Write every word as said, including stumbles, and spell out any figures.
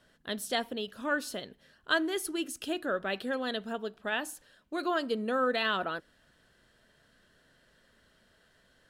I'm Stephanie Carson. On this week's Kicker by Carolina Public Press, we're going to nerd out on